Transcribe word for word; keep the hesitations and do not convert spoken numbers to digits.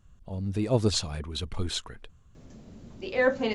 On the other side was a postscript. The airplane